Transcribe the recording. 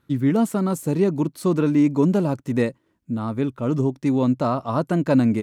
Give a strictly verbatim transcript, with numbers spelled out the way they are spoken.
ಈ ವಿಳಾಸನ ಸರ್ಯಾಗ್ ಗುರುತ್ಸೋದ್ರಲ್ಲಿ ಗೊಂದಲ ಆಗ್ತಿದೆ. ನಾವೆಲ್ಲ್ ಕಳ್ದ್ಹೋಗ್ತೀವೋ ಅಂತ ಆತಂಕ ನಂಗೆ.